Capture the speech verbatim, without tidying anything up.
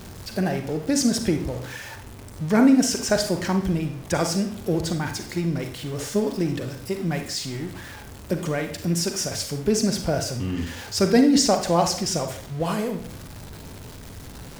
enable business people. Running a successful company doesn't automatically make you a thought leader. It makes you a great and successful business person. Mm. So then you start to ask yourself, why,